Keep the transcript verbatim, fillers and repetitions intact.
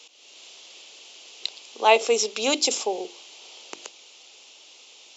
Life is beautiful.